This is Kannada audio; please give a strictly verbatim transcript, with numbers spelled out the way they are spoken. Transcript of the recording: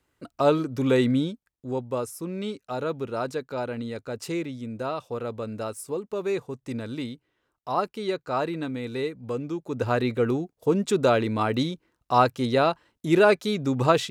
ಅಲ್ ದುಲೈಮಿ ಒಬ್ಬ ಸುನ್ನಿ ಅರಬ್ ರಾಜಕಾರಣಿಯ ಕಛೇರಿಯಿಂದ ಹೊರಬಂದ ಸ್ವಲ್ಪವೇ ಹೊತ್ತಿನಲ್ಲಿ ಆಕೆಯ ಕಾರಿನ ಮೇಲೆ ಬಂದೂಕುಧಾರಿಗಳು ಹೊಂಚುದಾಳಿ ಮಾಡಿ ಆಕೆಯ ಇರಾಕೀ ದುಭಾಷಿ